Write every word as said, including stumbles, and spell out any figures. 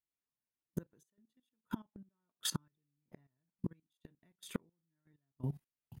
The percentage of carbon dioxide in the air reached an extraordinary level.